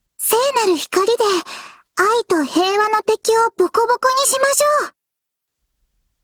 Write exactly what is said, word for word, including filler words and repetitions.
聖なる光で愛と平和の敵をボコボコにしましょう。